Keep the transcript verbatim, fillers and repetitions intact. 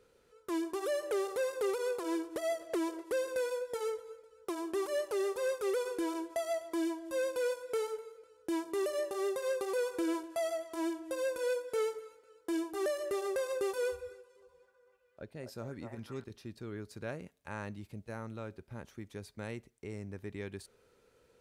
Okay, so I hope you've enjoyed the tutorial today, and you can download the patch we've just made in the video description.